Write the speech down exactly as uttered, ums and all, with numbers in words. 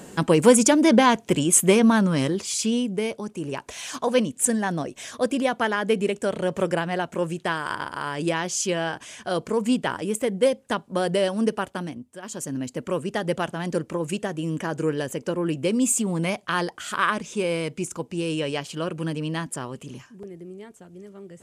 Apoi, vă ziceam de Beatrice, de Emanuel și de Otilia. Au venit, sunt la noi. Otilia Palade, director programe la Provita Iași. Provita este de, de un departament, așa se numește, Provita, departamentul Provita din cadrul sectorului de misiune al Arhiepiscopiei Iașilor. Bună dimineața, Otilia! Bună dimineața, bine v-am găsit!